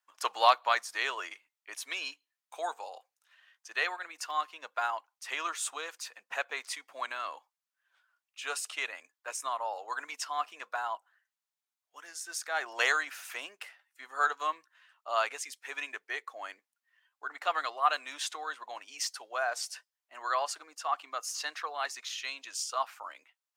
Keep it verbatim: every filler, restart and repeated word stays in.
to Block Bites Daily. It's me, Corval. Today we're going to be talking about Taylor Swift and Pepe two point oh. Just kidding, that's not all. We're going to be talking about, what is this guy, Larry Fink, if you've heard of him. Uh, I guess he's pivoting to Bitcoin. We're going to be covering a lot of news stories. We're going east to west. And we're also going to be talking about centralized exchanges suffering.